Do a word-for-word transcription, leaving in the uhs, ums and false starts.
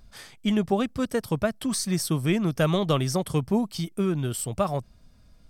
Il ne pourrait peut-être pas tous les sauver, notamment dans les entrepôts qui, eux, ne sont pas rentables.